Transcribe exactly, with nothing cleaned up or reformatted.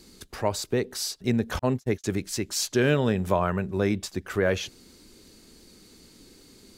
prospects in the context of its external environment lead to the creation